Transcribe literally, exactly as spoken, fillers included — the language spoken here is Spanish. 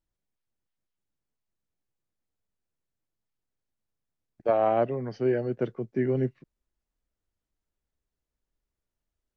Claro, no se debía meter contigo ni...